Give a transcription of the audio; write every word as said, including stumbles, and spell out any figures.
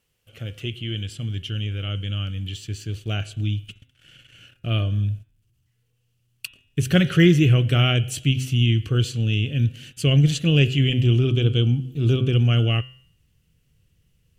kind of take you into some of the journey that I've been on in just this, this last week. Um, it's kind of crazy how God speaks to you personally. And so I'm just going to let you into a little bit about a little bit of my walk